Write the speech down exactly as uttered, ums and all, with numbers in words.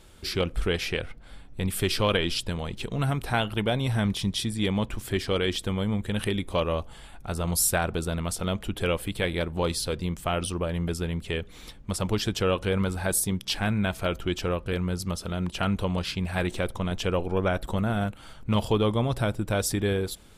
سوشال پرشر، یعنی فشار اجتماعی، که اون هم تقریبا یه همچین چیزیه. ما تو فشار اجتماعی ممکنه خیلی کارا ازمون سر بزنه. مثلا تو ترافیک اگر وایسادیم، فرض رو بر این بذاریم که مثلا پشت چراغ قرمز هستیم، چند نفر توی چراغ قرمز مثلا چند تا ماشین حرکت کنن، چراغ رو رد کنن، ناخودآگاه ما تحت تاثیر